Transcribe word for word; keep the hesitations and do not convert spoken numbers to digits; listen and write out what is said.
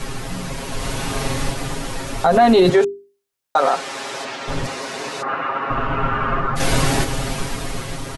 啊，那你就算了。